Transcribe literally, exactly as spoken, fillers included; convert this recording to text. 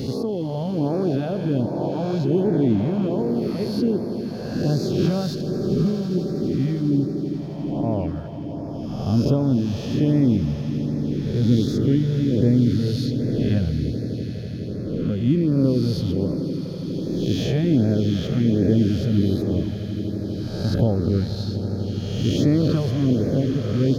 so long, always have been, always will be, you know, it's it. That's just who you are. I'm telling you, shame is an extremely dangerous enemy. But you need to know this as well. The shame has an extremely dangerous enemy as well. It's called grace. The shame tells me to think of grace.